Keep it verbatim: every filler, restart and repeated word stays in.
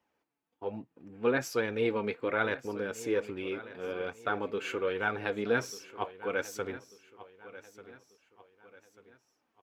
Ha lesz olyan év, amikor rá lehet mondani a Seattle-i uh, támadósorra, hogy run heavy lesz, akkor ez szerint